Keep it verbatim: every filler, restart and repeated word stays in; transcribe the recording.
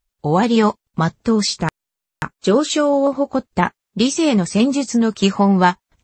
終わりを全うした。上昇を誇った理性の戦術の基本は、